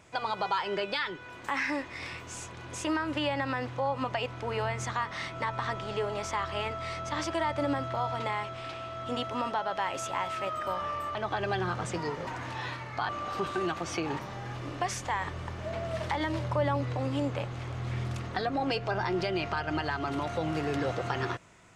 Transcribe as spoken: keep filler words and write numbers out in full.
ng mga babaeng ganyan. Ah, si Ma'am Via naman po, mabait po yun. Saka napakagiliw niya sa akin. Saka sigurado naman po ako na hindi po mambababae si Alfred ko. Ano ka naman nakakasiguro? Paano? Naku, Sil. Basta, alam ko lang pong hindi. Alam mo, may paraan dyan eh para malaman mo kung niloloko ka ng